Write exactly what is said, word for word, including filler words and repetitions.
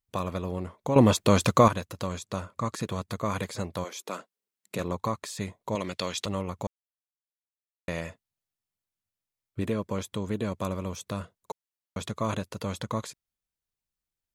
palveluun kolmastoista kahdestoista kaksituhattakahdeksantoista kello kaksi kolmetoista nolla kolme. Video poistuu videopalvelusta kolmastoista kahdestoista kaksituhattakahdeksantoista